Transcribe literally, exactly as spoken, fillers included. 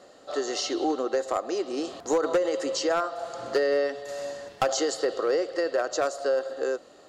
șaptezeci și unu de familii vor beneficia de aceste proiecte, de această